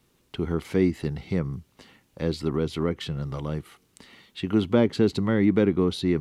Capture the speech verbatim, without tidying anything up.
to her faith in him as the resurrection and the life. She goes back, says to Mary, you better go see him.